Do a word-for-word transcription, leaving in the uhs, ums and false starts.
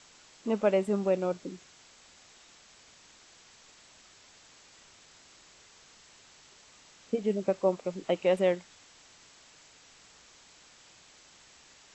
Me parece un buen orden. Sí, yo nunca compro, hay que hacerlo.